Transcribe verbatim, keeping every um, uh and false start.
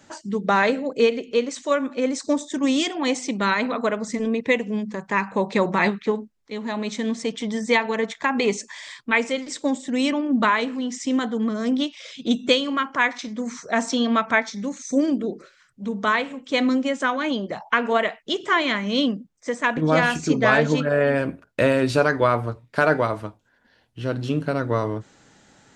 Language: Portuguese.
do bairro, ele, eles, form, eles construíram esse bairro. Agora você não me pergunta, tá? Qual que é o bairro que eu, eu realmente não sei te dizer agora de cabeça. Mas eles construíram um bairro em cima do mangue e tem uma parte do, assim, uma parte do fundo do bairro que é manguezal ainda. Agora, Itanhaém, você sabe Eu que a acho que o cidade bairro é, é Jaraguava, Caraguava. Jardim Caraguava.